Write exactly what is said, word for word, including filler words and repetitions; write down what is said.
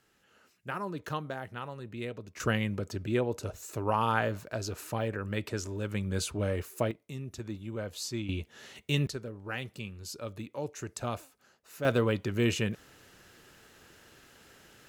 not only come back, not only be able to train, but to be able to thrive as a fighter, make his living this way, fight into the U F C, into the rankings of the ultra tough featherweight division.